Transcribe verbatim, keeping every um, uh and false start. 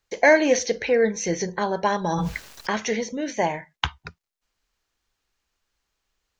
The earliest appearances in Alabama after his move there.